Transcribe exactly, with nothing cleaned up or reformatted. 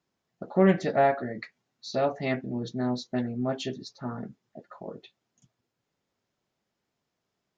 According to Acrigg, Southampton was now spending much of his time at court.